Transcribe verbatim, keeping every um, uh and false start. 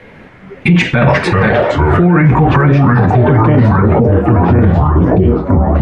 Each belt had four incorporation